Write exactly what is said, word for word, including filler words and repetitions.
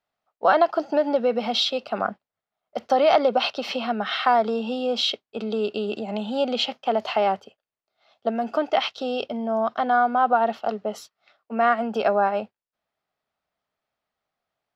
وأنا كنت مذنبة بهالشي كمان. الطريقة اللي بحكي فيها مع حالي هي ش... اللي يعني هي اللي شكلت حياتي. لما كنت أحكي إنه أنا ما بعرف ألبس وما عندي أواعي،